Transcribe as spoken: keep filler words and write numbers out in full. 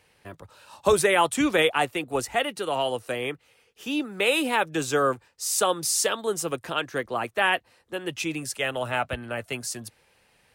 Jose Altuve, I think, was headed to the Hall of Fame. He may have deserved some semblance of a contract like that. Then the cheating scandal happened, and I think since